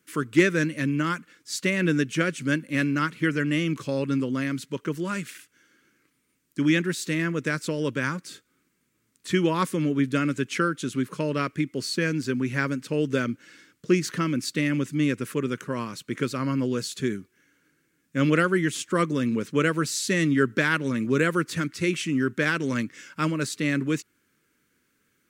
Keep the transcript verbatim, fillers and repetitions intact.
forgiven and not stand in the judgment and not hear their name called in the Lamb's book of life. Do we understand what that's all about? Too often what we've done at the church is we've called out people's sins and we haven't told them, please come and stand with me at the foot of the cross because I'm on the list too. And whatever you're struggling with, whatever sin you're battling, whatever temptation you're battling, I want to stand with you.